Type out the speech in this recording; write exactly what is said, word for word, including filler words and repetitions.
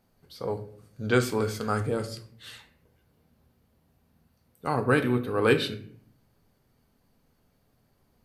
So just listen, I guess. Already with the relation.